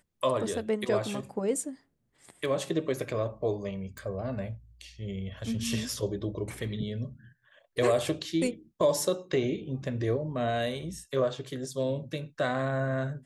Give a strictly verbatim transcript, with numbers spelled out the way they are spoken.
Ficou Olha, sabendo de eu alguma acho, coisa? eu acho que depois daquela polêmica lá, né, que a gente Uhum. soube do grupo feminino, eu acho Sim. que possa ter, entendeu? Mas eu acho que eles vão tentar